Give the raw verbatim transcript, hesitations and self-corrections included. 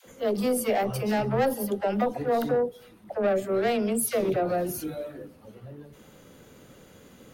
Yagize ati “Nta mbabazi zigomba kubaho ku bajura, iminsi yabo irabaze.